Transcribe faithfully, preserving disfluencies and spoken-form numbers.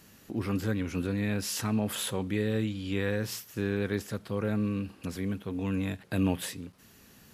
urządzenie. Urządzenie samo w sobie jest rejestratorem, nazwijmy to ogólnie, emocji.